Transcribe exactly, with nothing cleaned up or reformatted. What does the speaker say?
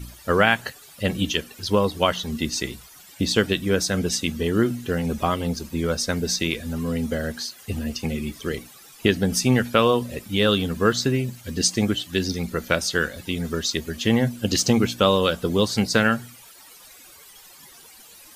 Iraq, and Egypt, as well as Washington, D C He served at U S Embassy Beirut during the bombings of the U S Embassy and the Marine Barracks in nineteen eighty-three. He has been Senior Fellow at Yale University, a Distinguished Visiting Professor at the University of Virginia, a Distinguished Fellow at the Wilson Center,